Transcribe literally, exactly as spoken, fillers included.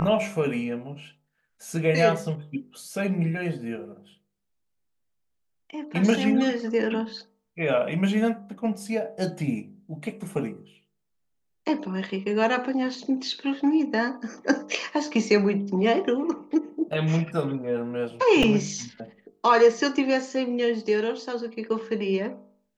nós faríamos se Sim. ganhássemos tipo cem milhões de euros? É para cem Imagina, milhões de euros. é, imaginando que te acontecia a ti, o que é que tu farias? É pá, Henrique, agora apanhaste-me desprevenida. Acho que isso é muito dinheiro. É muito dinheiro mesmo. É muito isso. dinheiro. Olha, se eu tivesse cem milhões de euros, sabes o que é que eu faria?